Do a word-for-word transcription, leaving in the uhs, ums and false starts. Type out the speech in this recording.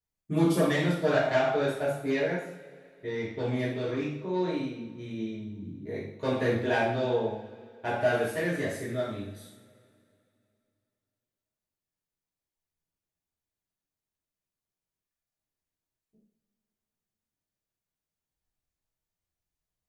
mucho menos por acá, por estas tierras, eh, comiendo rico y, y, eh, contemplando atardeceres y haciendo amigos.